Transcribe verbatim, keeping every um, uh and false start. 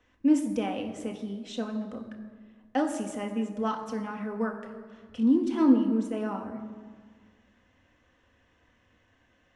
"Miss Day," said he, showing the book, "Elsie says these blots are not her work. Can you tell me whose they are?"